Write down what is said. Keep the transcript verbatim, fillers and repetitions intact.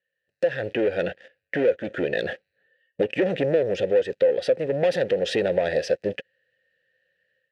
tähän työhön työkykyinen, mutta johonkin muuhun sä voisit olla. Sä oot niin kuin masentunut siinä vaiheessa, että nyt